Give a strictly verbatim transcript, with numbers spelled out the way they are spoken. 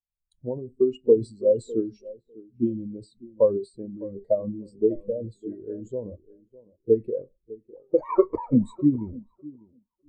One of the first places I searched, being in this part of San Bernardino County, is Lake Havasu, Arizona. Lake Havasu. Excuse me.